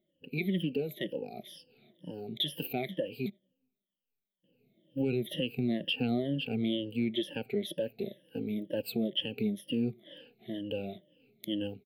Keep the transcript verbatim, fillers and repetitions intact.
even if he does take a loss, um, just the fact that he would have taken that challenge, I mean, you just have to respect it. I mean, that's what champions do, and, uh, you know,